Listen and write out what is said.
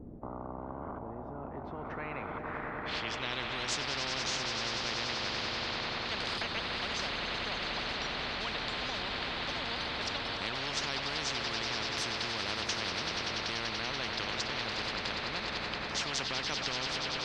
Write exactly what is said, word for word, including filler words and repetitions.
It's all training. She's not aggressive at all. She will never bite anybody. Animals hybrids usually have to do a lot of training. They are not like dogs. They have different temperament. She was a backup dog.